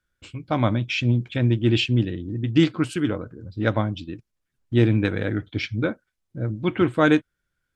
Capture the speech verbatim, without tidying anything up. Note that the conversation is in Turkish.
Tamamen kişinin kendi gelişimiyle ilgili bir dil kursu bile olabilir. Mesela yabancı dil, yerinde veya yurt dışında. E, Bu tür faaliyet